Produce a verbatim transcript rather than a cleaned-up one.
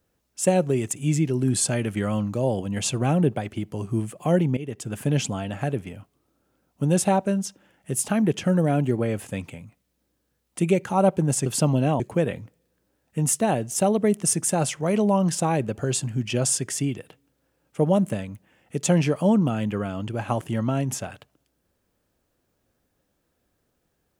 Sadly, it's easy to lose sight of your own goal when you're surrounded by people who've already made it to the finish line ahead of you. When this happens, it's time to turn around your way of thinking. To get caught up in the success of someone else quitting. Instead, celebrate the success right alongside the person who just succeeded. For one thing, it turns your own mind around to a healthier mindset.